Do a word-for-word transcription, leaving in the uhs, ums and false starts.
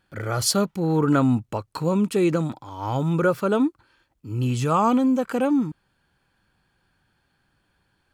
रसपूर्णं पक्वं च इदम् आम्रफलं निजानन्दकरम्।